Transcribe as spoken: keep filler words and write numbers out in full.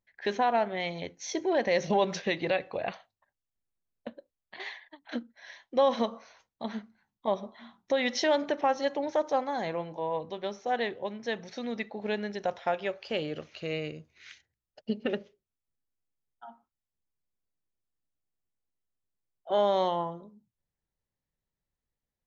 그 사람의 치부에 대해서 먼저 얘기를 할 거야. 너, 어, 어, 너 유치원 때 바지에 똥 쌌잖아, 이런 거. 너 몇 살에 언제 무슨 옷 입고 그랬는지 나 다 기억해, 이렇게. 어,